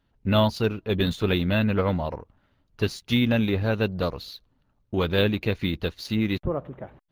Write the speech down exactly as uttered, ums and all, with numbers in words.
ناصر بن سليمان العمر تسجيلا لهذا الدرس، وذلك في تفسير سورة الكهف.